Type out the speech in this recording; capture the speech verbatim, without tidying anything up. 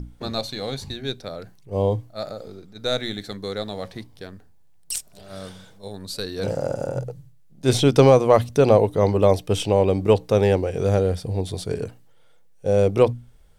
Men alltså jag har ju skrivit här. Ja. Det där är ju liksom början av artikeln. Vad hon säger. Det slutar med att vakterna och ambulanspersonalen brottar ner mig. Det här är hon som säger. Brott